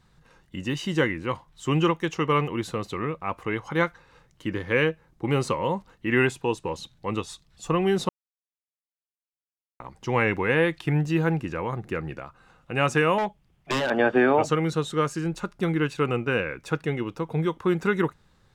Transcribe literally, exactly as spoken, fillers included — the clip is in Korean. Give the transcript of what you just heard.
이제 시작이죠. 순조롭게 출발한 우리 선수들 앞으로의 활약 기대해 보면서 일요일 스포츠 버스 먼저 손흥민 선수 중앙일보의 김지한 기자와 함께합니다. 안녕하세요. 네, 안녕하세요. 손흥민 선수가 시즌 첫 경기를 치렀는데 첫 경기부터 공격 포인트를 기록.